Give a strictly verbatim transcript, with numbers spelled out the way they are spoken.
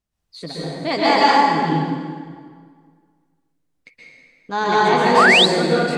是的，很简单。那两三个人。